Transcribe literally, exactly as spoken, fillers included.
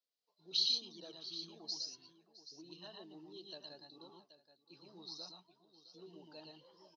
gushyingira byihuse wihane mu myidagaduro ihuza n'umugani